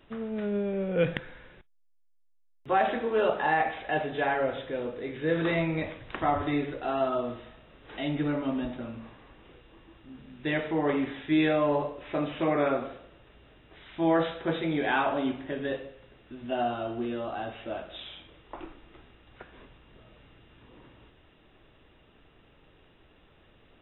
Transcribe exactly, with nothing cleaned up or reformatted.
Uh, bicycle wheel acts as a gyroscope, exhibiting properties of angular momentum. Therefore, you feel some sort of force pushing you out when you pivot the wheel as such.